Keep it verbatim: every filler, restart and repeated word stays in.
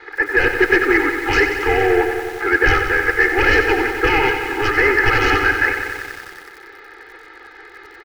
And uh, typically we might go to the downside in a big way, but we still remain kind of on that night.